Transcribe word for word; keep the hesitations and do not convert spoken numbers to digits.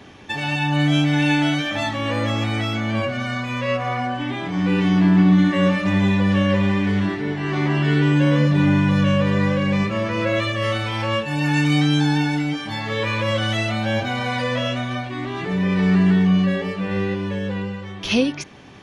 Cake